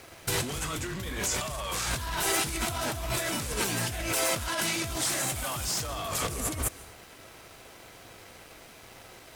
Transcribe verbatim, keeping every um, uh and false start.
one hundred minutes of non-stop.